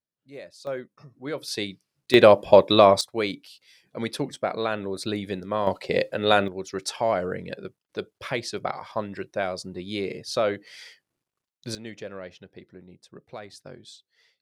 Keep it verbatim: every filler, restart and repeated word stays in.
Yeah, so we obviously did our pod last week and we talked about landlords leaving the market and landlords retiring at the, the pace of about one hundred thousand a year. So there's a new generation of people who need to replace those